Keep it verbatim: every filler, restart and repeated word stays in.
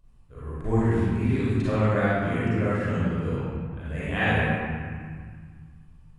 The reporters immediately telegraphed the introduction of the bill, and they added,